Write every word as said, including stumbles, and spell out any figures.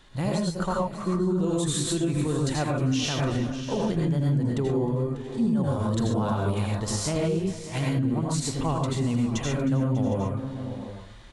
And as the cock crew, those who stood before the tavern shouted, "Open then the door, you know how little while we have to stay," and once departed and return no more.